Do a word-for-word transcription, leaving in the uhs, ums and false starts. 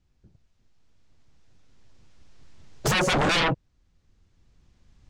Ça, c'est vraiment